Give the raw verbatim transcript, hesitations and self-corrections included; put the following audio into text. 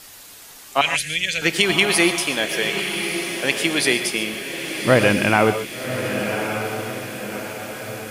Andres Munoz, I think he he was eighteen. I think. I think he was eighteen. Right, and and I would.